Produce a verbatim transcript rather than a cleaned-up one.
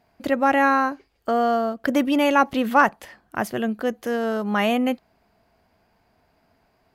Întrebarea uh, cât de bine e la privat, astfel încât uh, mai e